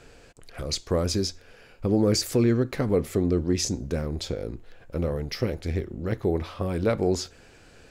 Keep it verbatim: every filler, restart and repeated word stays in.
House prices have almost fully recovered from the recent downturn and are on track to hit record high levels